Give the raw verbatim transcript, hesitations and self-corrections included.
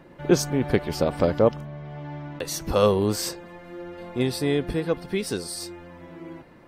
Just need to pick yourself back up. I suppose. You just need to pick up the pieces.